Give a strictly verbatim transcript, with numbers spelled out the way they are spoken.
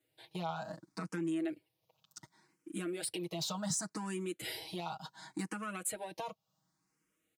ja, tota niin, ja myöskin miten somessa toimit. Ja, ja tavallaan, että se voi tarkoittaa